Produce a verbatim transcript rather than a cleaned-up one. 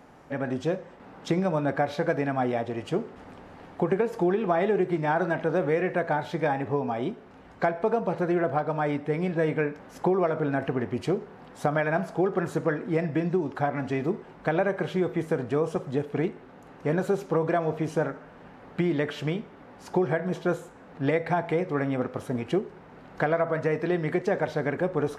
അനുബന്ധിച്ച് ചിങ്ങം ഒന്ന് കർഷക ദിനമായി ആചരിച്ചു. കുട്ടികൾ സ്കൂളിൽ വയലൊരുക്കി ഞാറ് നട്ടത് വേറിട്ട കാർഷിക അനുഭവമായി. കൽപ്പകം പദ്ധതിയുടെ ഭാഗമായി തെങ്ങിൻ തൈകൾ സ്കൂൾ വളപ്പിൽ നട്ടുപിടിപ്പിച്ചു. സമ്മേളനം സ്കൂൾ പ്രിൻസിപ്പൽ എൻ ബിന്ദു ഉദ്ഘാടനം ചെയ്തു. കല്ലറ കൃഷി officer Joseph Jeffrey, N S S programme officer P Lakshmi, school head mistress Lekha K തുടങ്ങിയവർ പ്രസംഗിച്ചു. കല്ലറ പഞ്ചായത്തിലെ മികച്ച കർഷകർക്ക് പുരസ്കാരം